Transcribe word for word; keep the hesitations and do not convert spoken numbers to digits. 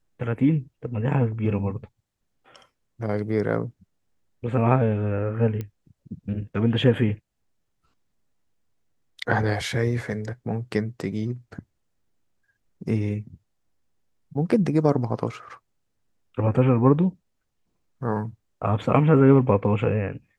تلاتين؟ طب ما دي حاجة كبيرة مم. برضه. حاجة كبيرة أوي. بصراحة آه، غالية. مم. طب انت شايف ايه؟ أنا شايف إنك ممكن تجيب إيه، ممكن تجيب أربعتاشر. اربعتاشر برضه؟ اه. اه بصراحة مش عايز اجيب اربعتاشر يعني.